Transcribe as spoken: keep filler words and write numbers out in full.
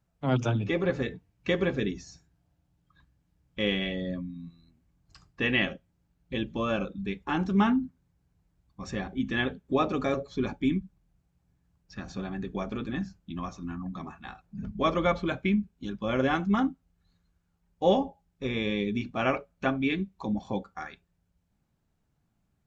A ver, dale. ¿Qué prefe- qué preferís? Eh, ¿Tener el poder de Ant-Man? O sea, y tener cuatro cápsulas P I M P. O sea, solamente cuatro tenés y no vas a tener nunca más nada. Cuatro cápsulas P I M P y el poder de Ant-Man. O eh, disparar tan bien como Hawkeye.